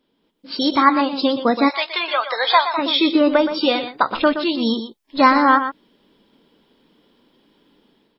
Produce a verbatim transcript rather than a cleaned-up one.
其他内前国家队队友德尚在世界杯前饱受质疑，然而